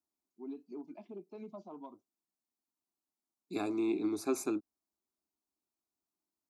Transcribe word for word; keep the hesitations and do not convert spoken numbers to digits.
وفي الاخر التاني فصل برضه. يعني المسلسل